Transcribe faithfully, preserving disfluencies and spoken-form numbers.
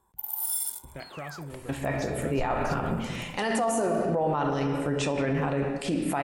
effective for the outcome. And it's also role modeling for children how to keep fighting.